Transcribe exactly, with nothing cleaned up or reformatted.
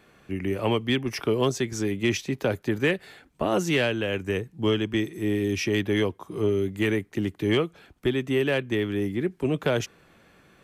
Ama bir buçuk ay on sekiz aya geçtiği takdirde bazı yerlerde böyle bir e, şey de yok, e, gereklilik de yok. Belediyeler devreye girip bunu karşı